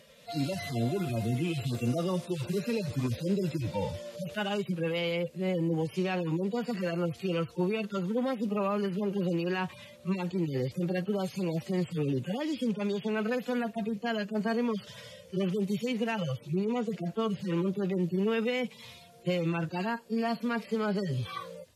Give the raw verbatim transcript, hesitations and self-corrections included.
Y bajo huelga de días el condado ofrece la estimación del tiempo. Para hoy se prevé nubosidad de aumentos a quedar los cielos cubiertos, brumas y probables vientos de niebla matinales. Temperaturas en ascenso en el litoral y sin cambios en el resto. En la capital alcanzaremos los veintiséis grados, mínimas de catorce, el monte veintinueve, eh, marcará las máximas del día.